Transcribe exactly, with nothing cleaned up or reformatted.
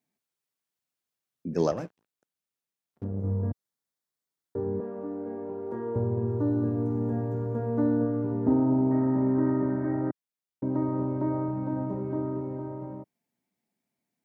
Глава